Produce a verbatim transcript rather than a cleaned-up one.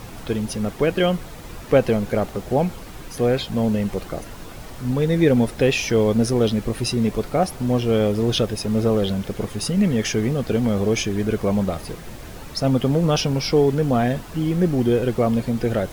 сторінці на Patreon patreon крапка com слеш ноунеймподкаст. Ми не віримо в те, що незалежний професійний подкаст може залишатися незалежним та професійним, якщо він отримує гроші від рекламодавців. Саме тому в нашому шоу немає і не буде рекламних інтеграцій.